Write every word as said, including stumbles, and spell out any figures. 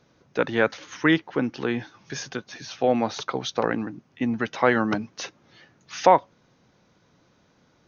that he had frequently visited his former co-star in in retirement. Fuck.